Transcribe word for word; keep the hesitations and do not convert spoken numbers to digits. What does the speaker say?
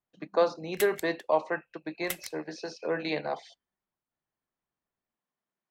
because neither bid offered to begin services early enough.